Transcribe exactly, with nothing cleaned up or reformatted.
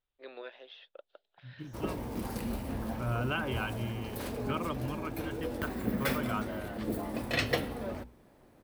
جيم وحش ف... بالظبط. فلا يعني، جرب مرة كده تفتح تتفرج على